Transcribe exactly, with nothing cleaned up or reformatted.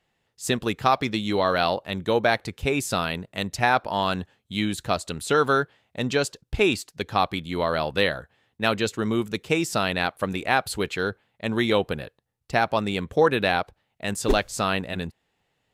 Simply copy the U R L and go back to Ksign and tap on Use Custom Server and just paste the copied U R L there. Now just remove the Ksign app from the app switcher and reopen it. Tap on the imported app and select Sign and install.